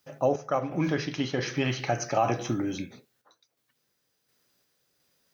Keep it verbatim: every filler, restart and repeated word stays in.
Aufgaben unterschiedlicher Schwierigkeitsgrade zu lösen.